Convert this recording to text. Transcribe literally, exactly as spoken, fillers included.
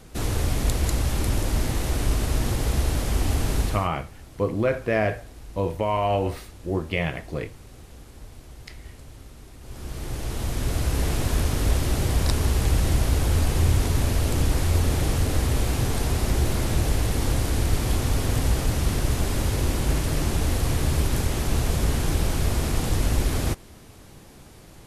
time, but let that evolve organically.